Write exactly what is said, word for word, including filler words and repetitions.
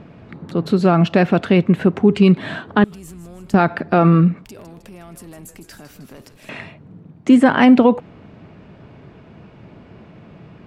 sozusagen stellvertretend für Putin an diesem Montag ähm, die Europäer und Zelensky treffen wird. Dieser Eindruck